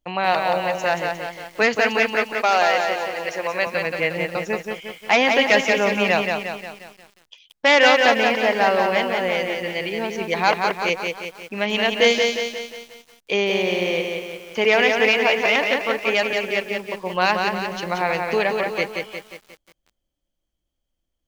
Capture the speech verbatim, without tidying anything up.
Uma, un mensaje. Puede estar muy preocupada en ese momento, ¿me entiendes? Entonces, hay gente que así lo mira. Pero también está el lado bueno de, de tener hijos y viajar, porque imagínate, eh, sería una experiencia diferente porque ya tendría un poco más, mucho más aventuras, porque